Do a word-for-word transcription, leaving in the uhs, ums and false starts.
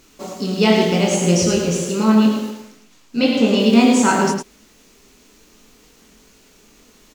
inviati per essere suoi testimoni, mette in evidenza